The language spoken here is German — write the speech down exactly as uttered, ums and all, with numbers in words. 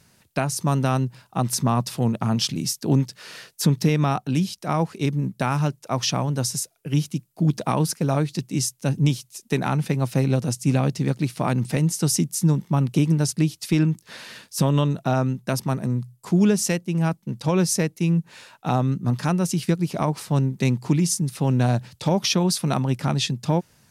das man dann ans Smartphone anschließt. Und zum Thema Licht auch, eben da halt auch schauen, dass es richtig gut ausgeleuchtet ist, nicht den Anfängerfehler, dass die Leute wirklich vor einem Fenster sitzen und man gegen das Licht filmt, sondern ähm, dass man ein cooles Setting hat, ein tolles Setting. Ähm, man kann das sich wirklich auch von den Kulissen von äh, Talkshows, von amerikanischen Talkshows